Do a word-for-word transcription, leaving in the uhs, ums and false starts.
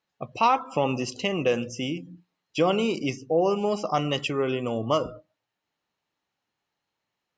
Apart from this tendency, Johnny is almost unnaturally normal.